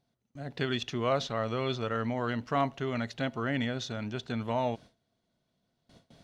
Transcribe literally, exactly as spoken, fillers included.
Activities to us are those that are more impromptu and extemporaneous and just involve